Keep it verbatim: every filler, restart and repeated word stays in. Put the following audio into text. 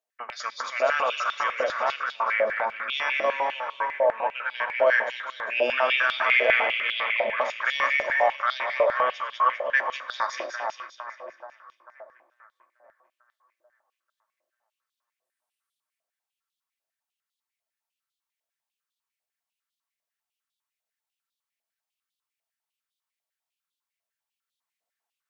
formación personal o desarrollo personal, de emprendimiento, una vida como de cosas así.